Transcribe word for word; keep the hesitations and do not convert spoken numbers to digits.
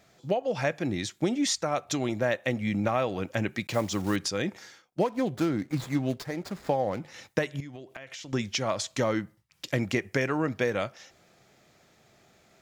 what will happen is when you start doing that and you nail it and it becomes a routine, what you'll do is you will tend to find that you will actually just go and get better and better